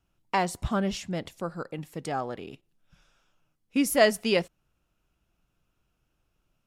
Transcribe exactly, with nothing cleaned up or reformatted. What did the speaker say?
as punishment for her infidelity. He says the